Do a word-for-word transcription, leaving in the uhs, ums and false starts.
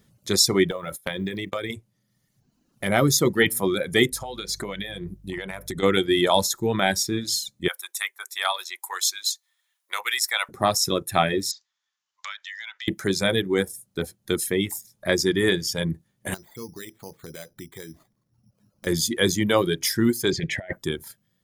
just so we don't offend anybody. And I was so grateful that they told us going in, you're going to have to go to the all school masses. You have to take the theology courses. Nobody's going to proselytize, but you're going to be presented with the the faith as it is. And, and I'm so grateful for that because, as as you know, the truth is attractive.